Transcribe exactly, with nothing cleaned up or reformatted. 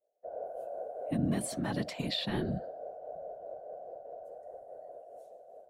in this meditation.